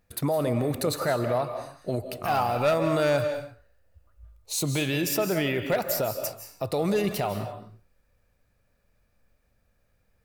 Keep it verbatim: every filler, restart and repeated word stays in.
utmaning mot oss själva. Och ja. även eh, så bevisade vi ju på ett sätt att om vi kan